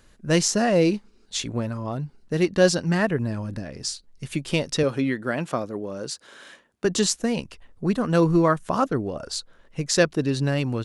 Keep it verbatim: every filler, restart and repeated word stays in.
They say, she went on, that it doesn't matter nowadays if you can't tell who your grandfather was. But just think, we don't know who our father was, except that his name was